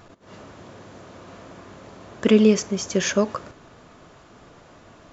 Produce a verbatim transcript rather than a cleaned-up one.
прелестный стишок